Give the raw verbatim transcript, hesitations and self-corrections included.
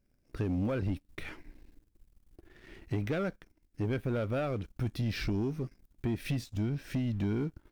très moilhique. Et Galak, et veut faire la var de petit chauve, p fils de, fille de,